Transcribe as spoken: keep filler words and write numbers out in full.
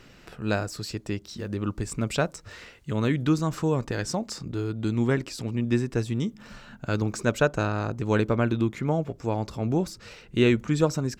la société qui a développé Snapchat. Et on a eu deux infos intéressantes, de, de nouvelles qui sont venues des États-Unis. Euh, donc Snapchat a dévoilé pas mal de documents pour pouvoir entrer en bourse. Et il y a eu plusieurs